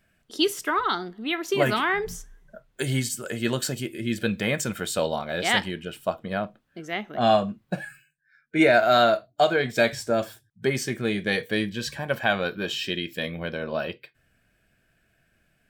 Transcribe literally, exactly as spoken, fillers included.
He's strong. Have you ever seen like, his arms? He's he looks like he, he's been dancing for so long. I just yeah. think he would just fuck me up. Exactly. Um, but yeah, uh, other exec stuff. Basically, they they just kind of have a this shitty thing where they're like,